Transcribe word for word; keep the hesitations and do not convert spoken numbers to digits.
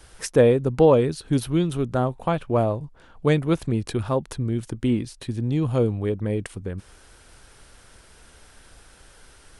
Next day, the boys, whose wounds were now quite well, went with me to help to move the bees to the new home we had made for them.